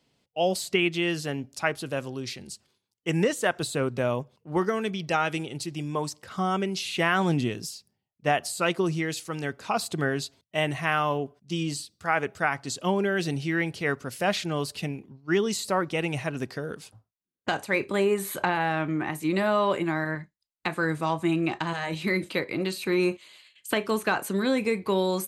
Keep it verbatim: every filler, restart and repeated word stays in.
all stages and types of evolutions. In this episode, though, we're going to be diving into the most common challenges that Cycle hears from their customers and how these private practice owners and hearing care professionals can really start getting ahead of the curve. That's right, Blaze. Um, as you know, in our ever-evolving uh, hearing care industry, Cycle's got some really good goals